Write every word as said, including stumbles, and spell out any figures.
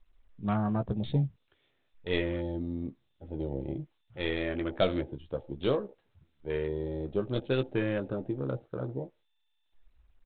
מה, מה אתם עושים? אז אני רואה. אני מנכ"ל ומייסד שותף בג'ולט, וג'ולט מייצרת אלטרנטיבה להשכלה גבוהה.